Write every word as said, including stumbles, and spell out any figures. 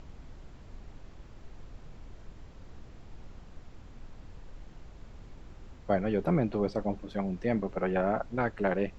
Bueno, yo también tuve esa confusión un tiempo, pero ya la aclaré.